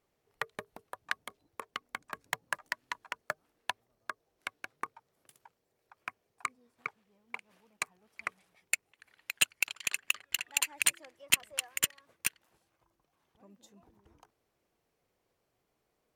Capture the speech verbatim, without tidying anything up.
저기 가세요. 멈춤.